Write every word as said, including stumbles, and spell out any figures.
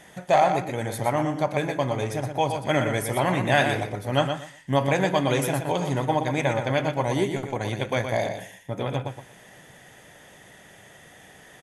Está de que el venezolano nunca aprende cuando le dicen las cosas. Bueno, el venezolano ni nadie, las personas no aprenden cuando le dicen las cosas, sino como que mira, no te metas por allí, que por allí te puedes caer. No te metas por...